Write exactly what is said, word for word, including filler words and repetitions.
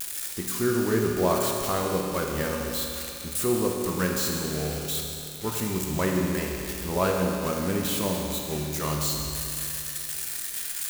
They cleared away the blocks piled up by the animals and filled up the rents in the walls, working with might and main, enlivened by the many songs of old Johnson.